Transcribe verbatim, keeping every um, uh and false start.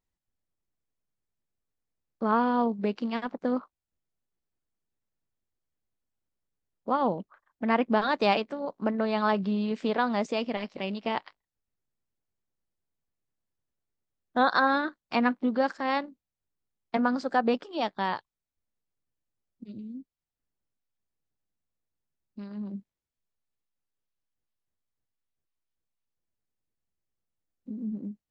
Wow, baking apa tuh? Wow, menarik banget ya. Itu menu yang lagi viral nggak sih akhir-akhir ini, Kak? Heeh, enak juga kan? Emang suka baking ya, Kak? Mm-mm. Mm-mm. Mm-mm.